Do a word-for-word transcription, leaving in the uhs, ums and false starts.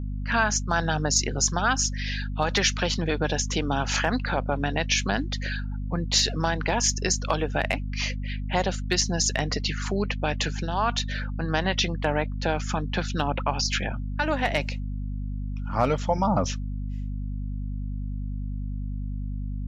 Podcast. Mein Name ist Iris Maas. Heute sprechen wir über das Thema Fremdkörpermanagement und mein Gast ist Oliver Eck, Head of Business Entity Food bei TÜV Nord und Managing Director von TÜV Nord Austria. Hallo, Herr Eck. Hallo, Frau Maas.